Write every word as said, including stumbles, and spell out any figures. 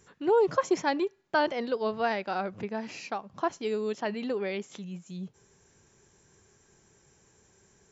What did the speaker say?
No, cause you suddenly turn and look over, I got a bigger shock cause you suddenly look very sleazy.